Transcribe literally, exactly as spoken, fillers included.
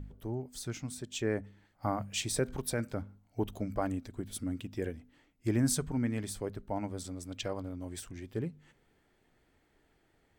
всъщност е, че а, шейсет процента от компаниите, които сме анкетирали, или не са променили своите планове за назначаване на нови служители,